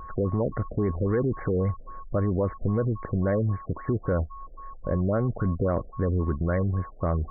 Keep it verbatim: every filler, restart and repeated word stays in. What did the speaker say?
was not declared hereditary, but he was permitted to name his successor, and none could doubt that he would name his son.